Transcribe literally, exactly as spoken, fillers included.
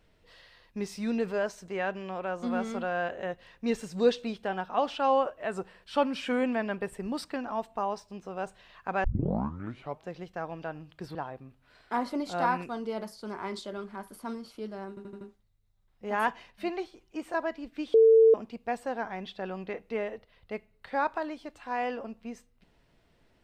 Miss Universe werden oder sowas. Mhm. Oder äh, mir ist es wurscht, wie ich danach ausschaue. Also schon schön, wenn du ein bisschen Muskeln aufbaust und sowas. Aber ich hauptsächlich darum, dann gesund bleiben. Aber ich finde ich stark ähm, von dir, dass du eine Einstellung hast. Das haben nicht viele. Ähm, ja, finde ich, ist aber die wichtige und die bessere Einstellung. Der, der, der körperliche Teil und wie es